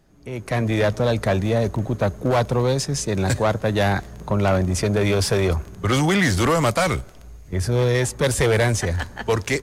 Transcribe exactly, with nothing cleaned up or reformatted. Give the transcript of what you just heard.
Eh, candidato a la alcaldía de Cúcuta cuatro veces y en la cuarta ya con la bendición de Dios se dio. Bruce Willis, duro de matar. Eso es perseverancia. Porque